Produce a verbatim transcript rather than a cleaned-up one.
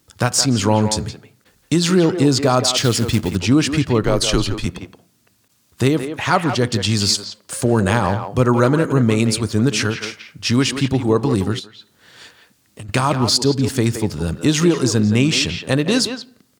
That seems wrong to me. Israel is God's chosen people. The Jewish people are God's chosen people. They have, have rejected Jesus for now, but a remnant remains within the church, Jewish people who are believers, and God will still be faithful to them. Israel is a nation, and it is